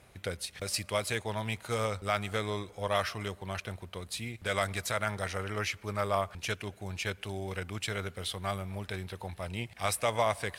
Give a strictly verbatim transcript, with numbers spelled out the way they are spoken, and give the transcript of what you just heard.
Situația economică la nivelul orașului o cunoaștem cu toții, de la înghețarea angajărilor și până la încetul cu încetul reducere de personal în multe dintre companii. Asta va afecta